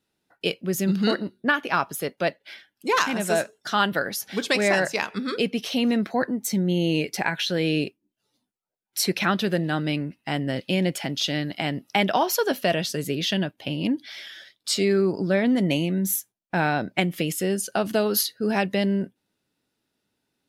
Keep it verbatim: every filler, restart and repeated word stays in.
it was important, mm-hmm. not the opposite, but yeah, kind of a converse. Which makes sense, yeah. Mm-hmm. It became important to me to actually to counter the numbing and the inattention and and also the fetishization of pain, to learn the names um, and faces of those who had been